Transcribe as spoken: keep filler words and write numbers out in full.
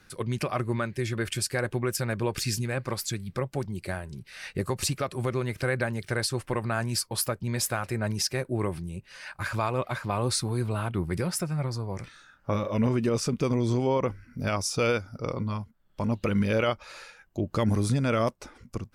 Odmítl argumenty, že by v České republice nebylo příznivé prostředí pro podnikání. Jako příklad uvedl některé daně, které jsou v porovnání s ostatními státy na nízké úrovni a chválil a chválil svoji vládu. Viděl jste ten rozhovor? Ano, viděl jsem ten rozhovor. Já se na pana premiéra koukám hrozně nerad,